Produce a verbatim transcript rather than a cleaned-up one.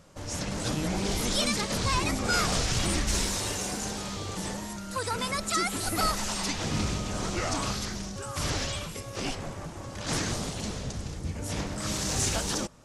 とどめのチャンスも。